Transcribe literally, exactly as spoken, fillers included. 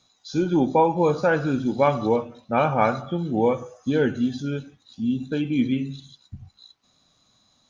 此组包括赛事主办国南韩、中国、吉尔吉斯及菲律宾。